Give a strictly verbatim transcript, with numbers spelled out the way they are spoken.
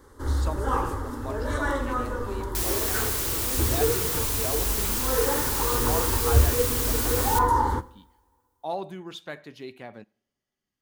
something the Montreal Canadiens wave player as is developing smart high I Q Suzuki. All due respect to Jake Evans.